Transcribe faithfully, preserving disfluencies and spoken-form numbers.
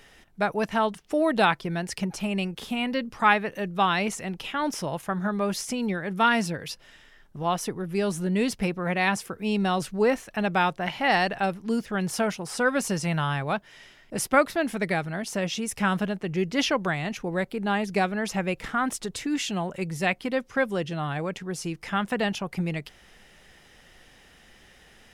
but withheld four documents containing candid private advice and counsel from her most senior advisors. The lawsuit reveals the newspaper had asked for emails with and about the head of Lutheran Social Services in Iowa. A spokesman for the governor says she's confident the judicial branch will recognize governors have a constitutional executive privilege in Iowa to receive confidential communication.